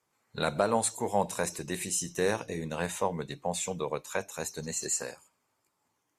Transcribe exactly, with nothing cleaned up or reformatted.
La balance courante reste déficitaire et une réforme des pensions de retraite reste nécessaire.